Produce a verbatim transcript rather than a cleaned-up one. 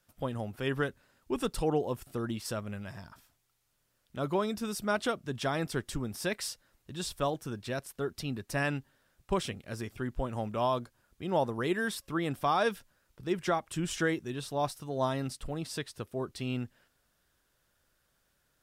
point home favorite with a total of thirty-seven and a half. Now going into this matchup, the Giants are two and six. They just fell to the Jets thirteen to ten, pushing as a three-point home dog. Meanwhile, the Raiders three and five, but they've dropped two straight. They just lost to the Lions twenty-six to fourteen.